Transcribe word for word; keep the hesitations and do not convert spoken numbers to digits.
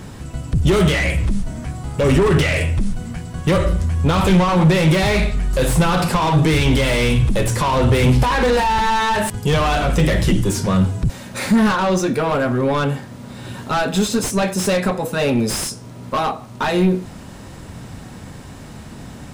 You're gay. No, you're gay. You're nothing wrong with being gay. It's not called being gay. It's called being fabulous. You know what? I think I keep this one. How's it going, everyone? Uh, just, just like to say a couple things. Uh, I